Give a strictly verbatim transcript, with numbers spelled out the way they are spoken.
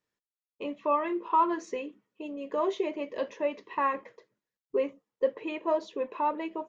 In foreign policy, he negotiated a trade pact with the People's Republic of